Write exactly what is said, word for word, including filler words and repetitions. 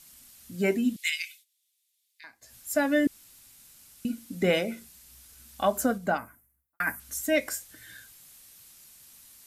Yedi de at seven, de, also da at six.